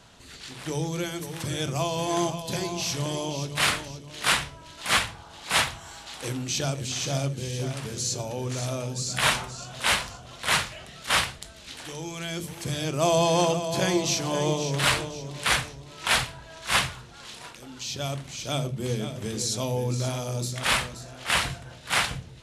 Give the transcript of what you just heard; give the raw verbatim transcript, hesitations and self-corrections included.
دور فراق طی شد، امشب شب وصال است. دور فراق طی شد، امشب شب وصال است.